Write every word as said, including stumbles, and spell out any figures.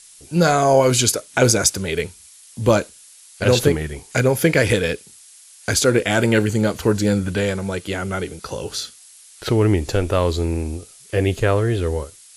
No, I was just, I was estimating, but I don't estimating. think, I don't think I hit it. I started adding everything up towards the end of the day and I'm like, yeah, I'm not even close. So what do you mean? ten thousand any calories or what?